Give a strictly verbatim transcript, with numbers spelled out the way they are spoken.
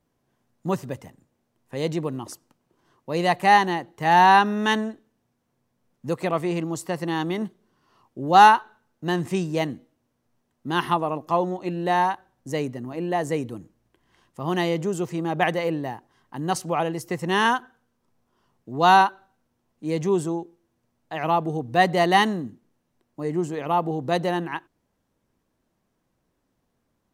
مثبتا فيجب النصب، وإذا كان تاما ذكر فيه المستثنى منه، ومنفيا ما حضر القوم إلا زيدا وإلا زيد، فهنا يجوز فيما بعد إلا النصب على الاستثناء، ويجوز إعرابه بدلا ويجوز إعرابه بدلا